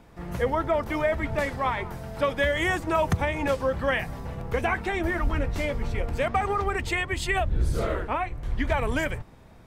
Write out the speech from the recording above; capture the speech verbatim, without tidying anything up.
And we're gonna do everything right, so there is no pain of regret. Because I came here to win a championship. Does everybody want to win a championship? Yes, sir. All right? You gotta live it.